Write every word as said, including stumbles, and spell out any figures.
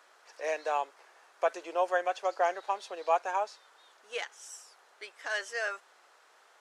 And um, but did you know very much about grinder pumps when you bought the house? Yes, because of